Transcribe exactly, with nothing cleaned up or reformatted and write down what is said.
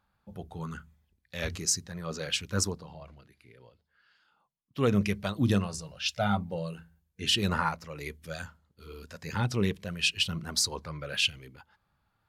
napokon elkészíteni az elsőt. Ez volt a harmadik évad. Tulajdonképpen ugyanazzal a stábbal, és én hátralépve, tehát én hátraléptem, és, és nem, nem szóltam bele semmibe.